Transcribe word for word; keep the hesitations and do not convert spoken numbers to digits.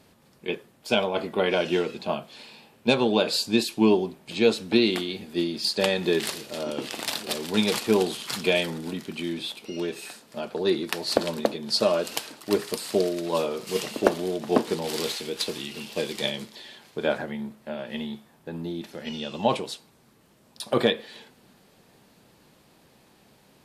It sounded like a great idea at the time. Nevertheless, this will just be the standard uh, uh, Ring of Hills game reproduced with, I believe, we'll see when we get inside, with the full uh, with the full rule book and all the rest of it, so that you can play the game without having uh, any the need for any other modules. Okay.